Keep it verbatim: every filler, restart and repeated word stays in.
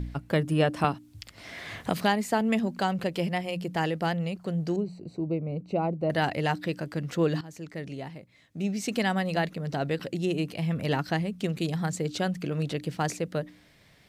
कर दिया था। अफगानिस्तान में हुक्काम का कहना है कि तालिबान ने कुंदूज सूबे में चार दर्रा इलाके का कंट्रोल हासिल कर लिया है। बीबीसी के नामा निगार के मुताबिक ये एक अहम इलाका है क्योंकि यहाँ से चंद किलोमीटर के फासले पर